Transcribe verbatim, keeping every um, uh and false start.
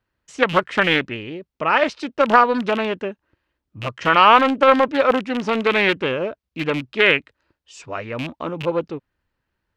तस्य भक्षणेऽपि प्रायश्चित्तभावं जनयत्, भक्षणानन्तरमपि अरुचिं सञ्जनयत्। इदं केक् स्वयम् अनुभवतु।